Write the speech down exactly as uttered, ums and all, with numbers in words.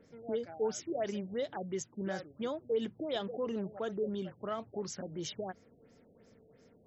c'est aussi arrivé à destination. Elle paye encore une fois deux mille francs pour sa décharge.